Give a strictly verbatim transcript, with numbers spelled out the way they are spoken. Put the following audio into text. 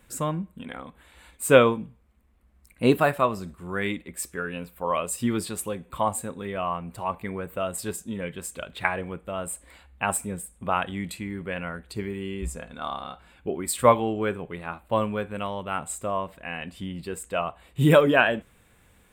son, you know. So eight five five was a great experience for us. He was just like constantly um talking with us, just, you know, just uh, chatting with us, asking us about YouTube and our activities and uh what we struggle with, what we have fun with, and all of that stuff. And he just uh he, oh yeah and